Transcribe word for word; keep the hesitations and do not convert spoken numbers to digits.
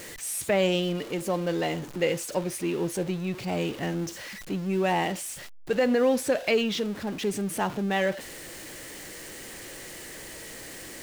Spain is on the le- list, obviously also the U K and the U S. But then there are also Asian countries and South America.